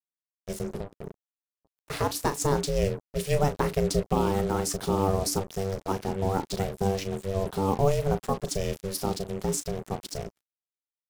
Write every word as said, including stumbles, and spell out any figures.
How does that sound to you? If you went back in to buy a nicer car or something, like a more up-to-date version of your car, or even a property, if you started investing in property,